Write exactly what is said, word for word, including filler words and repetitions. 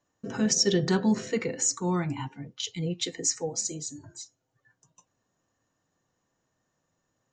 posted a double-figure scoring average in each of his four seasons.